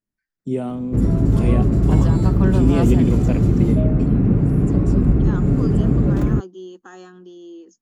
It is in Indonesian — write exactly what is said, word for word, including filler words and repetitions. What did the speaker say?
Yang kayak, oh Baca apa kalau gini aja bahasanya? didokter gitu jadinya. Ya aku lihat tuh kayak lagi tayang di